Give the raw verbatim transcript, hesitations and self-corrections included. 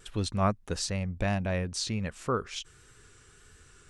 This was not the same band I had seen at first.